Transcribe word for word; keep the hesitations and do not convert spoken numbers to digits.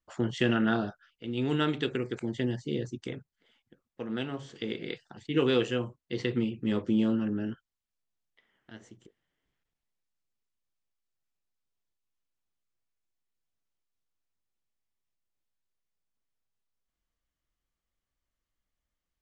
funciona nada. En ningún ámbito creo que funcione así, así que por lo menos eh, así lo veo yo. Esa es mi, mi opinión al menos. Así que